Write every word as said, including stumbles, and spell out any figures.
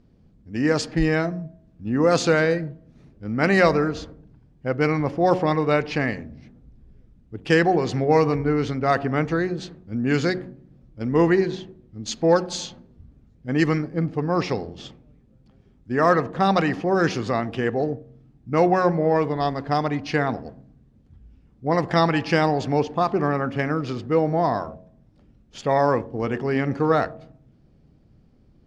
And E S P N, and U S A, and many others have been in the forefront of that change. But cable is more than news and documentaries, and music, and movies, and sports, and even infomercials. The art of comedy flourishes on cable, nowhere more than on the Comedy Channel. One of Comedy Channel's most popular entertainers is Bill Maher, star of Politically Incorrect.